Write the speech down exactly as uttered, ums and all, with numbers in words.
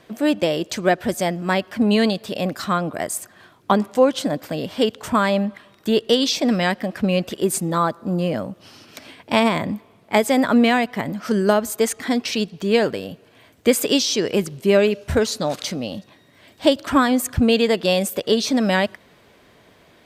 every day to represent my community in Congress. Unfortunately, hate crime, the Asian American community is not new. And as an American who loves this country dearly, this issue is very personal to me. Hate crimes committed against the Asian American